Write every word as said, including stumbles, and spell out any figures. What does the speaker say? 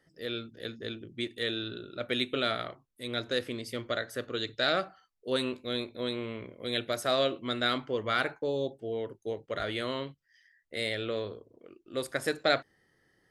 el, el, el, el, la película en alta definición para ser proyectada, o en, o en, o en, o en el pasado mandaban por barco, por, por, por avión, eh, lo, los cassettes para